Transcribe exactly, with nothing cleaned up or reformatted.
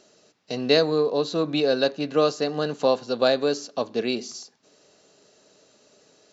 And there will also be a lucky draw segment for survivors of the race.